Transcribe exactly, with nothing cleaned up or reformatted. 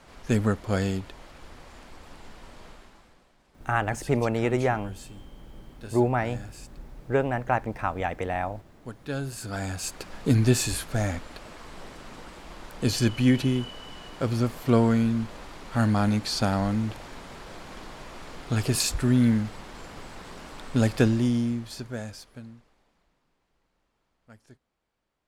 They were played. อ่านหนังสือพิมพ์วันนี้หรือยังรู้ไหมเรื่องนั้นกลายเป็นข่าวใหญ่ไปแล้ว What does last in this is fact is the beauty of the flowing harmonic sound like a stream like the leaves of aspen like the